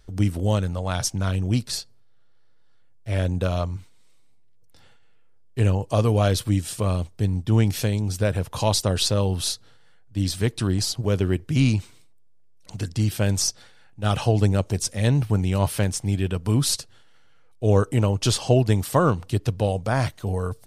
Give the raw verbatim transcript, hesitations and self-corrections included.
we've won in the last nine weeks. And, um, you know, otherwise we've uh, been doing things that have cost ourselves these victories, whether it be the defense not holding up its end when the offense needed a boost, or, you know, just holding firm, get the ball back, or